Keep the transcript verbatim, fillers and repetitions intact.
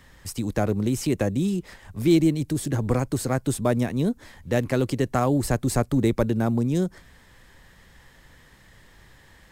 Di utara Malaysia tadi, varian itu sudah beratus-ratus banyaknya, dan kalau kita tahu satu-satu daripada namanya,